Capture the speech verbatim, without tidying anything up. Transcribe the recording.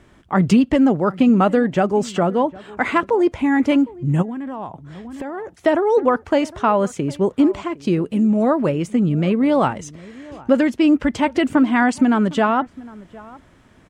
Are deep in the working mother juggle struggle? Or happily parenting no one at all? Federal workplace policies will impact you in more ways than you may realize. Whether it's being protected from harassment on the job,